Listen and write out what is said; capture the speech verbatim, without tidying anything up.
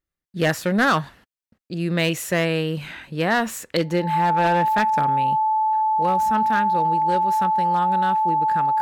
Yes or no? You may say, yes, it didn't have an effect on me. Well, sometimes when we live with something long enough, we become accustomed